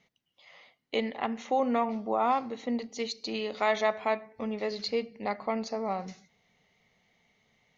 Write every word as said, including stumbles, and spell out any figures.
In Amphoe Nong Bua befindet sich die Rajabhat-Universität Nakhon Sawan.